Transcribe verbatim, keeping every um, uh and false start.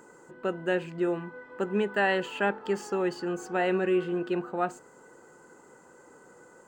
под дождем, подметая шапки сосен своим рыженьким хвостом.